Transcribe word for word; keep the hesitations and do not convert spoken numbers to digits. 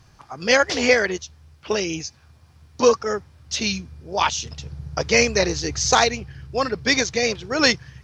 American Heritage plays Booker T. Washington, a game that is exciting. One of the biggest games really